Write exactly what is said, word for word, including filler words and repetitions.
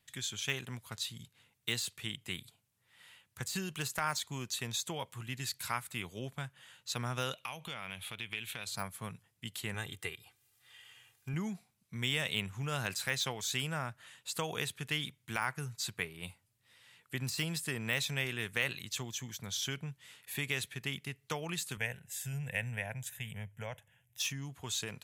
Socialdemokrati, S P D. Partiet blev startskuddet til en stor politisk kraft i Europa, som har været afgørende for det velfærdssamfund, vi kender i dag. Nu, mere end et hundrede og halvtreds år senere, står S P D blakket tilbage. Ved den seneste nationale valg i to tusind og sytten fik S P D det dårligste valg siden anden verdenskrig med blot tyve procent